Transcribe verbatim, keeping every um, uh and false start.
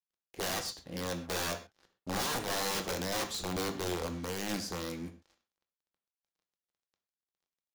cast, and uh, we have an absolutely amazing